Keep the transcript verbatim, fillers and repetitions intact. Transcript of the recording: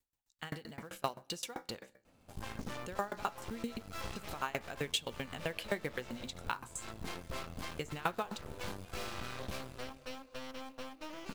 and it never felt disruptive. There are about three to five other children and their caregivers in each class. He has now gotten to